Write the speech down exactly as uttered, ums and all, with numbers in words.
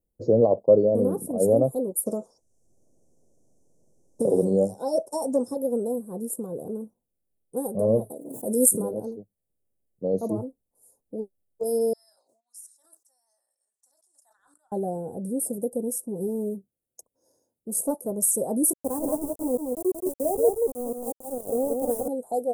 شيرين العبقري انا يعني عارفه ان شيرين معينة حلو بصراحه. آه، أغنية. أق- اقدم حاجه غناها حديث مع الانا. اقدم اه حاجه حديث مع الانا ماشي ماشي. طبعا. و... و- على ابي يوسف ده كان اسمه ايه؟ مش فاكره، بس ابي يوسف كان عامل واحد جامد. هو كان عامل حاجه